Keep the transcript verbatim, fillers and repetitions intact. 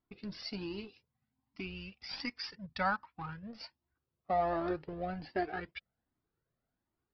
you can see the six dark ones are the ones that I